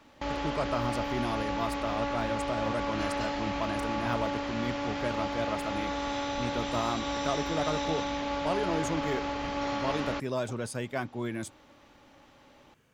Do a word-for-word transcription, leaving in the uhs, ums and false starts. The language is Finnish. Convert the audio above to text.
Kuka tahansa finaaliin vastaan alkaa jostain Oregoneista ja kumppaneista, niin nehän laitettu nippuun kerran kerrasta, niin, niin tota, tää oli kyllä katsottu, paljon oli sunkin valintatilaisuudessa ikään kuin